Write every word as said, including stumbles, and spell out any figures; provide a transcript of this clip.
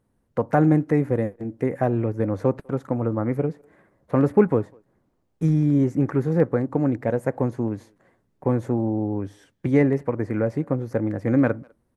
totalmente diferente a los de nosotros como los mamíferos, son los pulpos. Y s- incluso se pueden comunicar hasta con sus, con sus pieles, por decirlo así, con sus terminaciones mer-